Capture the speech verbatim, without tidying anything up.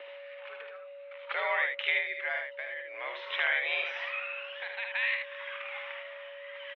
Don't worry, kid, you drive better than most Chinese.